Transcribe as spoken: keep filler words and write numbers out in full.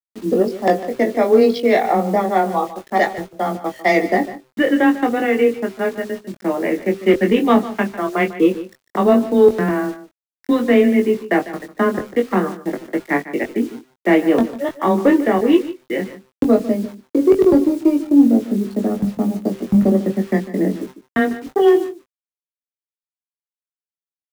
درست فکر کوئ چې همدغه موافقه د انسان په خیر ده؟ دا خبره ډېر په ځکه نشم کولی چې په دې موافقتنامه کې اول خو څو ځایونه دي چې د افغانستان د سري قانون سره پرې کافي دي، دا یو. او بل دا وایي وباسئ د دې وضعیت کې کوم داسې دي چې د افغانستان سره پرې کافي دي؟ مثلا